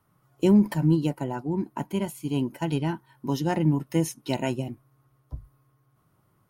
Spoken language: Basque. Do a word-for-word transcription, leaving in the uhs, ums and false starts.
Ehunka milaka lagun atera ziren kalera bosgarren urtez jarraian.